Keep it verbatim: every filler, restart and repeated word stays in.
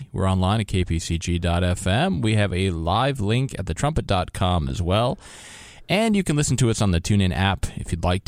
We're online at k p c g dot f m. We have a live link at the trumpet dot com as well. And you can listen to us on the TuneIn app if you'd like